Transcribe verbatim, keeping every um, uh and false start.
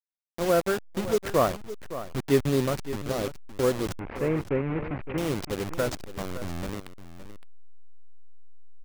However, he would try. McGivney must be right, for it was the same thing Missus James had impressed upon him.